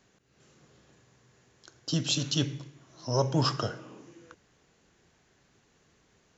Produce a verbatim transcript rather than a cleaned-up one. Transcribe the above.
типси тип хлопушка